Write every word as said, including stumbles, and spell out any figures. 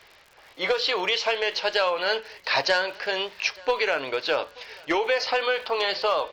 이것이 우리 삶에 찾아오는 가장 큰 축복이라는 거죠. 욥의 삶을 통해서